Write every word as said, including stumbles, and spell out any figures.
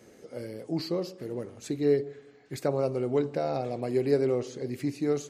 eh, usos, pero bueno, sí que estamos dándole vuelta a la mayoría de los edificios